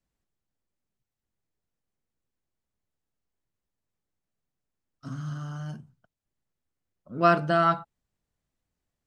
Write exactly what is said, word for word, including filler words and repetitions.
Ah, guarda,